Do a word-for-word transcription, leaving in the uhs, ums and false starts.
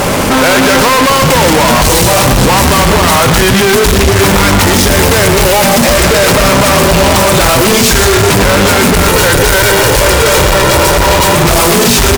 ẹ̀jẹ̀ kan máa bọ̀ wá wá máa mú àdílé àkíṣẹ́gbẹ́ wọn ẹgbẹ́ bàbá wọn là ń ṣe ẹlẹ́gbẹ̀rẹ̀gbẹ̀ là ń ṣe.